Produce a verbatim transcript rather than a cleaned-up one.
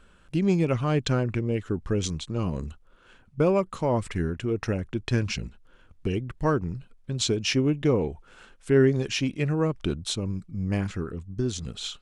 deeming it a high time to make her presence known. Bella coughed here to attract attention, begged pardon, and said she would go, fearing that she interrupted some matter of business.